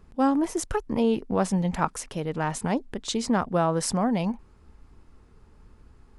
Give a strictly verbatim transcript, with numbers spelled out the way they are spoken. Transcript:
Well, Missus Putney wasn't intoxicated last night, but she's not well this morning.